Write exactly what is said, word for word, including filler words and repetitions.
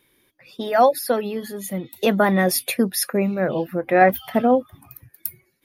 He also uses an Ibanez Tube Screamer overdrive pedal.